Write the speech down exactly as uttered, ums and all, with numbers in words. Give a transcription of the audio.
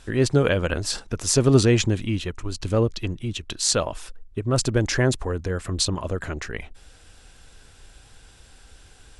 There is no evidence that the civilization of Egypt was developed in Egypt itself. It must have been transported there from some other country.